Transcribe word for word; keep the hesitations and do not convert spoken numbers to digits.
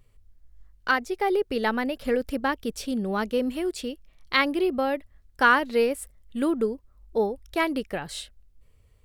ଆଜିକାଲି ପିଲାମାନେ ଖେଳୁଥିବା କିଛି ନୂଆ ଗେମ୍ ହେଉଛି angry bird, car race, ludo ଓ କ୍ୟାଣ୍ଡି କ୍ରଶ୍ ।